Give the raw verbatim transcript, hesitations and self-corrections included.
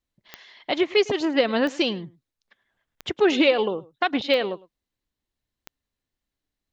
É difícil dizer, mas assim, tipo gelo. Sabe gelo?